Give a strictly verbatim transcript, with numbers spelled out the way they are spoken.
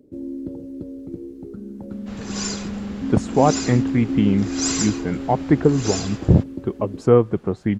The SWAT entry team used an optical wand to observe the proceedings.